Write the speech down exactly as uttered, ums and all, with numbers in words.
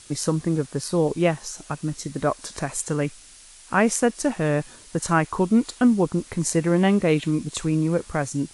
"Be something of the sort, yes," admitted the doctor testily. "I said to her that I couldn't and wouldn't consider an engagement between you at present,